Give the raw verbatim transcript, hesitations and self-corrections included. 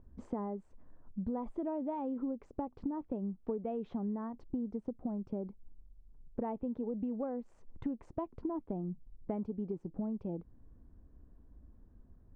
says, "Blessed are they who expect nothing, for they shall not be disappointed." But I think it would be worse to expect nothing than to be disappointed.